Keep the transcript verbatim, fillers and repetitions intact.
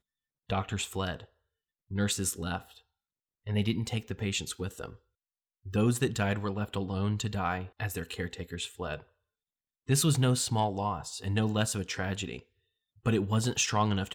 Doctors fled, nurses left, and they didn't take the patients with them. Those that died were left alone to die as their caretakers fled. This was no small loss and no less of a tragedy, but it wasn't strong enough